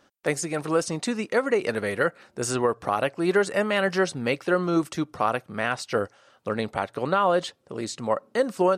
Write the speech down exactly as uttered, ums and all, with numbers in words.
Thanks again for listening to The Everyday Innovator. This is where product leaders and managers make their move to product master, learning practical knowledge that leads to more influence